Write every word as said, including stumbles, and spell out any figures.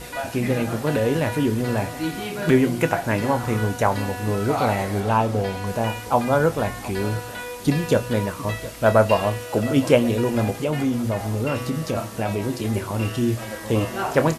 Khi cho nên cũng có để ý là ví dụ như là build cái tập này đúng không, thì người chồng một người rất là reliable, người ta ông đó rất là kiểu chính trực này nọ, và bà vợ cũng y chang vậy luôn, là một giáo viên và một người rất là chính trực, làm việc với chị nhỏ này kia. Thì trong cái